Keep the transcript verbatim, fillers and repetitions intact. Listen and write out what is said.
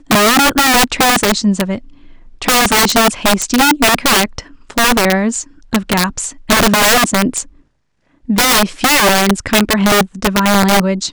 And I don't know what translations of it. Translations hasty, incorrect, full of errors, of gaps, and of nonsense. Very few lines comprehend the divine language.